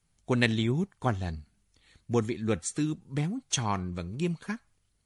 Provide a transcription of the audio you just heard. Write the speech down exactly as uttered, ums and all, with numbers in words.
Cô Năn Líu có lần, một vị luật sư béo tròn và nghiêm khắc